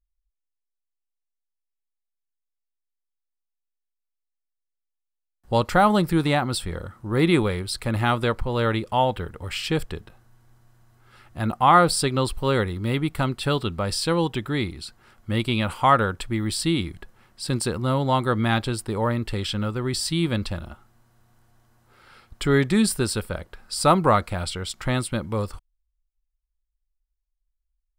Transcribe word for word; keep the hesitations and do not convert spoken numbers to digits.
While traveling through the atmosphere, radio waves can have their polarity altered or shifted. An R F signal's polarity may become tilted by several degrees, making it harder to be received, since it no longer matches the orientation of the receive antenna. To reduce this effect, some broadcasters transmit both